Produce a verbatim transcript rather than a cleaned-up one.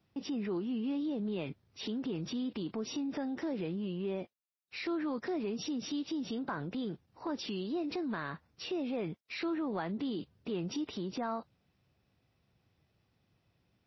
进入预约页面，请点击底部新增个人预约，输入个人信息进行绑定，获取验证码，确认，输入完毕，点击提交。